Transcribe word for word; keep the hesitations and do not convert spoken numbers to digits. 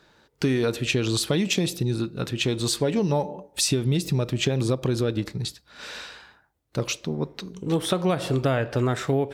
Ты отвечаешь за свою часть, они отвечают за свою, но все вместе мы отвечаем за производительность. Так что вот... Ну, согласен, да, это наша